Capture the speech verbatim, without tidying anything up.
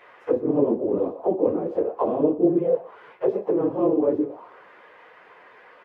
Sitten mä haluan kuunnella kokonaisen albumia. Ja sitten mä haluaisin